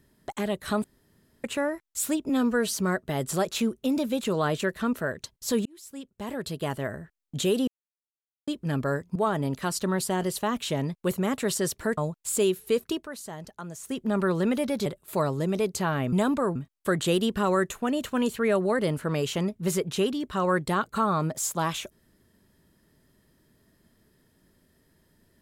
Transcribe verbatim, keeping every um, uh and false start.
At a comfortable temperature, Sleep Number's smart beds let you individualize your comfort, so you sleep better together. J D Sleep Number won in customer satisfaction with mattresses per save fifty percent on the Sleep Number Limited Edition for a limited time. Number for J D Power twenty twenty-three award information, visit j d power dot com slash